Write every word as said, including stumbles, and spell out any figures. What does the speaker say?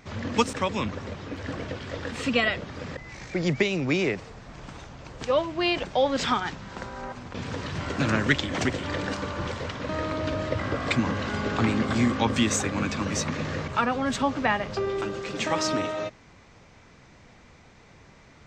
What's the problem? Forget it. But you're being weird. You're weird all the time. No, no, Ricky, Ricky. Come on. I mean, you obviously want to tell me something. I don't want to talk about it. And you can trust me.